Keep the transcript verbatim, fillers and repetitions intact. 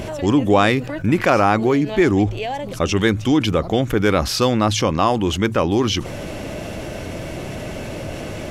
Uruguai, Nicarágua e Peru. A juventude da Confederação Nacional dos Metalúrgicos